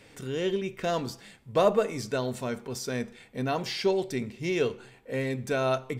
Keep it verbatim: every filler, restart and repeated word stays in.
rarely comes. Baba is down five percent and I'm shorting here. And uh,